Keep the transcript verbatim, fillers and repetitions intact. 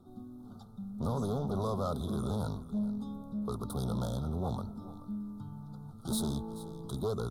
No, the only love out here then was between a man and a woman. You see, together